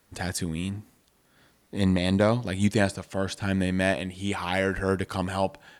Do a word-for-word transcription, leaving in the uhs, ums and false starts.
Tatooine in Mando. Like, you think that's the first time they met and he hired her to come help